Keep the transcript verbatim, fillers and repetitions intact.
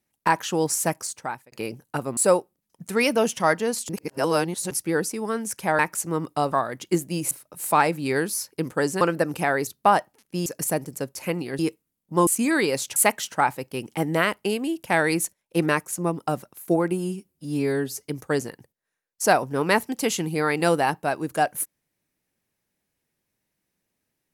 actual sex trafficking of them. So three of those charges, the conspiracy ones, carry maximum of charge is these five years in prison. One of them carries, but the sentence of ten years. The most serious sex trafficking, and that, Amy, carries a maximum of forty years in prison. So, no mathematician here, I know that, but we've got